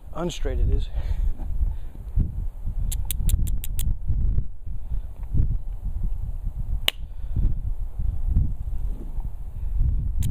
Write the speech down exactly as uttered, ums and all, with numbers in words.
unstraight it is.